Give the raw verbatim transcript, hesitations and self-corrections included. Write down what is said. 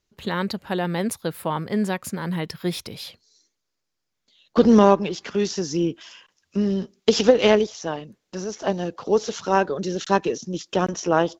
Geplante Parlamentsreform in Sachsen-Anhalt richtig? Guten Morgen, ich grüße Sie. Ich will ehrlich sein. Das ist eine große Frage und diese Frage ist nicht ganz leicht